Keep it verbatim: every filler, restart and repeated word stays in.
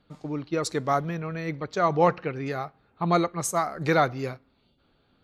कबूल किया, उसके बाद में इन्होंने एक बच्चा अबॉर्ट कर दिया, हमल अपना सा गिरा दिया।